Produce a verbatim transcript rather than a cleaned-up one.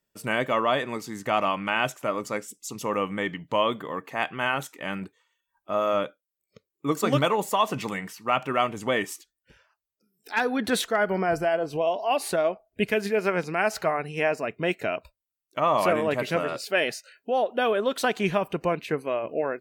his neck, all right, and looks like he's got a mask that looks like some sort of maybe bug or cat mask, and uh, looks like Look- metal sausage links wrapped around his waist. I would describe him as that as well. Also, because he doesn't have his mask on, he has like makeup. Oh, so I didn't like catch it covers that. His face. Well, no, it looks like he huffed a bunch of uh, orange